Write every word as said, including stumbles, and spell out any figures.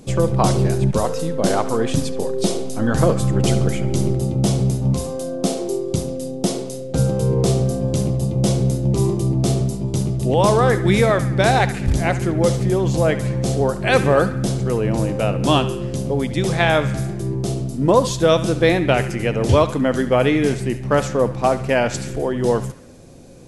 Intro podcast brought to you by Operation Sports. I'm your host, Richard Grisham. Well, all right, we are back after what feels like forever. It's really only about a month, but we do have most of the band back together. Welcome, everybody. It is the Press Row podcast for your